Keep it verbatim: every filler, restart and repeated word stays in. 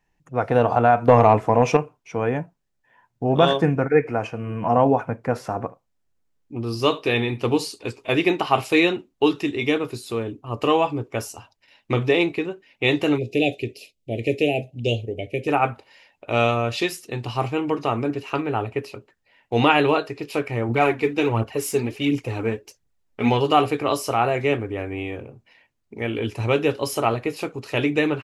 بعد كده اروح العب ظهر على الفراشه شويه، اه وبختم بالرجل عشان اروح متكسح بقى. بالظبط، يعني انت بص، اديك انت حرفيا قلت الاجابه في السؤال، هتروح متكسح. مبدئيا كده يعني انت لما بتلعب كتف بعد كده تلعب ظهر وبعد كده تلعب آه شيست، انت حرفيا برضه عمال بتحمل على كتفك، ومع الوقت كتفك هيوجعك جدا وهتحس ان فيه التهابات. الموضوع ده على فكره اثر عليا جامد يعني، الالتهابات دي هتاثر على كتفك وتخليك دايما